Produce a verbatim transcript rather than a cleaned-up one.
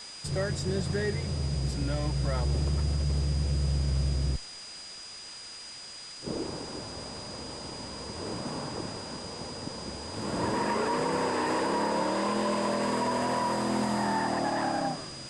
Starts in this baby, it's no problem.